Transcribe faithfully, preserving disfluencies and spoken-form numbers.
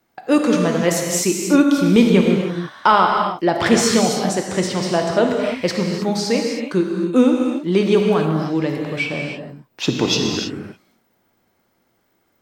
eux que je m'adresse, c'est eux qui m'éliront à la préscience, à cette préscience-là Trump. Est-ce que vous pensez que eux l'éliront à nouveau l'année prochaine ? C'est possible.